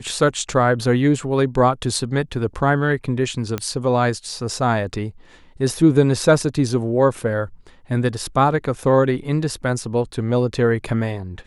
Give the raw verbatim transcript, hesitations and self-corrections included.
Such tribes are usually brought to submit to the primary conditions of civilized society is through the necessities of warfare and the despotic authority indispensable to military command.